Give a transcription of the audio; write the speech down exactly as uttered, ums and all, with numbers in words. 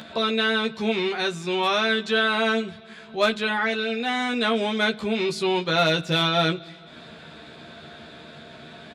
خلقناكم أزواجا وجعلنا نومكم سباتا